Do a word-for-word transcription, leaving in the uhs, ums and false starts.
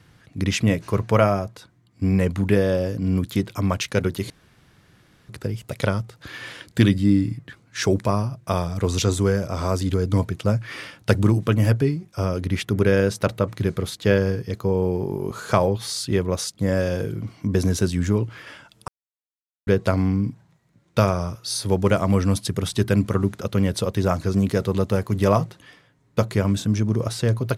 když mě korporát nebude nutit a mačkat do těch, kterých tak rád ty lidi šoupá a rozřazuje a hází do jednoho pytle, tak budu úplně happy. A když to bude startup, kde prostě jako chaos je vlastně business as usual a bude tam ta svoboda a možnost si prostě ten produkt a to něco a ty zákazníky a tohleto jako dělat, tak já myslím, že budu asi jako tak